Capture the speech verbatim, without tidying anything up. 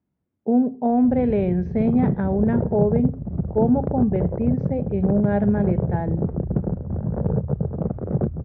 Un hombre le enseña a una joven cómo convertirse en un arma letal.